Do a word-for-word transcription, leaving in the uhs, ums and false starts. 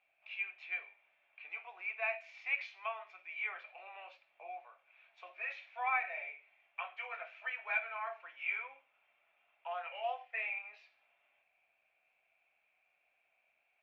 Q two. Can you believe that? Six months of the year is almost over. So this Friday, I'm doing a free webinar for you on all things